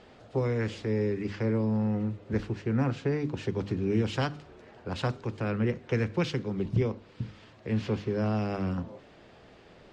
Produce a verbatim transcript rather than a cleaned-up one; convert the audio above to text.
Pues eh, dijeron de fusionarse y se constituyó S A T, la S A T Costa de Almería, que después se convirtió en sociedad